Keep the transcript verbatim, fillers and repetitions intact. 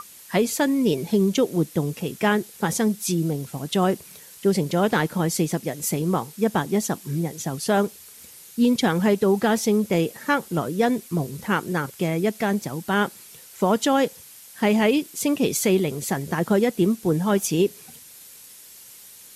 喺新年慶祝活動期間發生致命火災，造成咗大概四十人死亡，一百一十五人受傷。現場係度假勝地克萊恩蒙塔納嘅一間酒吧，火災係喺星期四凌晨大概一點半開始，